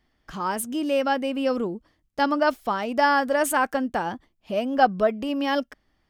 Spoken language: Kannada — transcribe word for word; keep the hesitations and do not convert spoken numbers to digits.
ಖಾಸಗಿ ಲೇವಾದೇವಿಯವ್ರು ತಮಗ ಫಾಯಿದಾ ಆದ್ರ ಸಾಕಂತ ಹೆಂಗ ಬಡ್ಡಿ ಮ್ಯಾಲ್